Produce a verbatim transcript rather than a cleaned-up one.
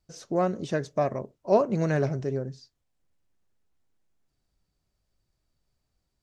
Swan y Jack Sparrow, o ninguna de las anteriores.